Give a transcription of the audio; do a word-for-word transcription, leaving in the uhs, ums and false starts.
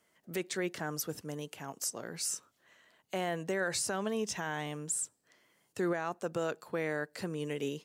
victory comes with many counselors. And there are so many times throughout the book where community